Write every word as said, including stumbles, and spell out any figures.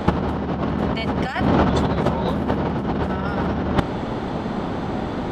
Dead cat?